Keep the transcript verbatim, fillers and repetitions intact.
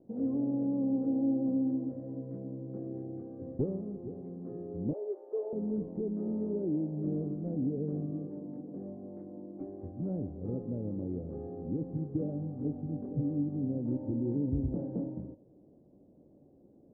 Моя солнышко милое и нежное, знай, родная моя, я тебя очень сильно люблю.